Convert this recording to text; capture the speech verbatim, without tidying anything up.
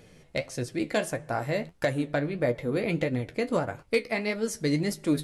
Access भी कर सकता है कहीं पर भी बैठे हुए इंटरनेट के द्वारा। It enables business to